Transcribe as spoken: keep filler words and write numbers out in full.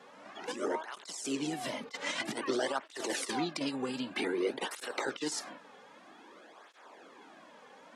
You're about to see the event that led up to the three-day waiting period for the purchase